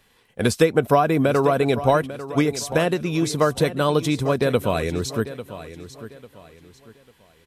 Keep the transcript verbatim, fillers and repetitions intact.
In a statement Friday, Meta writing in part, we expanded the use of our technology to identify and restrict